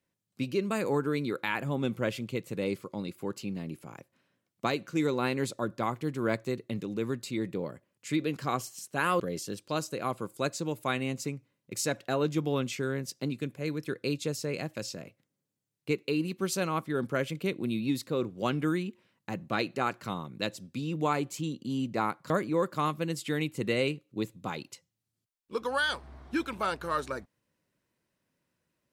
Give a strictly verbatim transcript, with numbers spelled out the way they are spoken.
Begin by ordering your at-home impression kit today for only fourteen ninety-five dollars. Byte Clear aligners are doctor-directed and delivered to your door. Treatment costs thousands of braces, plus they offer flexible financing, accept eligible insurance, and you can pay with your H S A F S A. Get eighty percent off your impression kit when you use code WONDERY at byte dot com. That's B Y T E dot com. Start your confidence journey today with Byte. Look around. You can find cars like